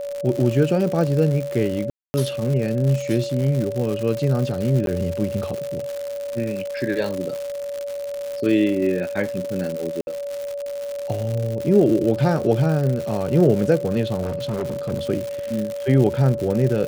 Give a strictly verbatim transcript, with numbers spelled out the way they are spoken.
我我觉得专业八级的，你给一个常年学习英语或者说经常讲英语的人，也不一定考得过。嗯，是这个样子的，所以还是挺困难的，我觉得。哦，因为我我看我看啊、呃，因为我们在国内上上过本科嘛，所以嗯，所以我看国内的